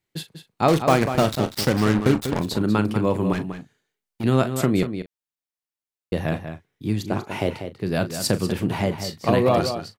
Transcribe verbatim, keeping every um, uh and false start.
I was buying a personal trimmer in Boots once, and a man came over and went, you know that trimmer your hair? Use that head, because it had several different heads. Oh, right.